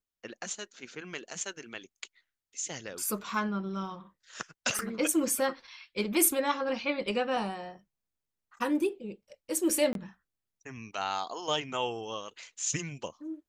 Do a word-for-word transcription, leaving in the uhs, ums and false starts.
الاسد في فيلم الاسد الملك. دي سهله قوي. سبحان الله. اسمه س... بسم الله الرحمن الرحيم، الإجابة حمدي. اسمه سيمبا. سيمبا، الله ينور، سيمبا.